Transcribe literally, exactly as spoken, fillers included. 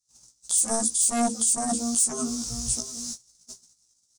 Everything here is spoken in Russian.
Чу-чу-чу-чу-чу.